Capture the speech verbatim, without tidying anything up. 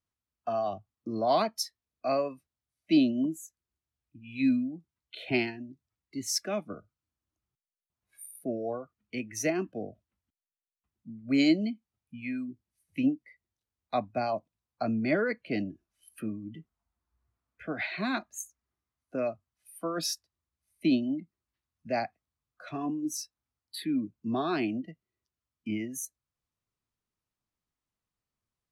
a lot of things you can discover. For example, when you think about American food, perhaps the first thing that comes to mind is